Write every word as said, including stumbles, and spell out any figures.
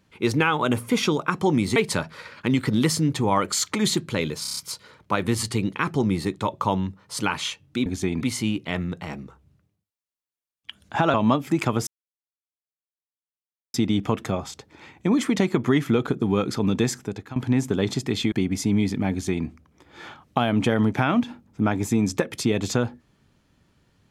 is now an official Apple Music creator, and you can listen to our exclusive playlists by visiting applemusic.com slash bbcmm. Hello, our monthly cover C D podcast, in which we take a brief look at the works on the disc that accompanies the latest issue of B B C Music Magazine. I am Jeremy Pound, the magazine's deputy editor,